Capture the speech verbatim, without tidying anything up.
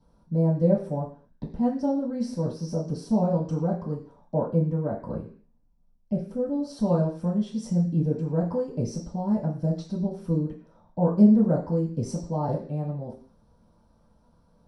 Man, therefore, depends on the resources of the soil directly or indirectly. A fertile soil furnishes him either directly a supply of vegetable food or indirectly a supply of animal